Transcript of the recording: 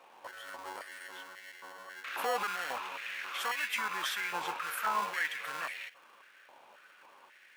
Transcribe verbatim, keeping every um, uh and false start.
Furthermore, solitude is seen as a profound way to connect.